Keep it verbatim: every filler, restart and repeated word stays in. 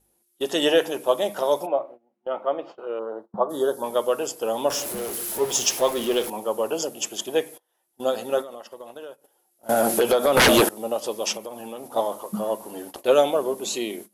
Եթե երեք լիր փակենք, քաղաքում միանգամից փակը երեք մանկաբարձ դրա համար որովհետեւ չփակը երեք մանկաբարձ, ինչպես գիտեք, հիմնական աշխատանքները պետական եւ մնացած աշխատանքները հիմնականում քաղաքում են։ Դրա համար որպեսզի